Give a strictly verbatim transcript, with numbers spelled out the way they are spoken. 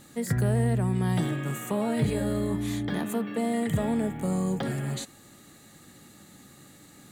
It's good on my end before you. Never been vulnerable, but I